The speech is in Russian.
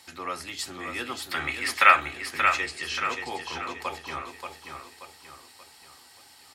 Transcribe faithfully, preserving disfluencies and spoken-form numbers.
между различными ведомствами и странами и странами, участие широкого круга партнеров.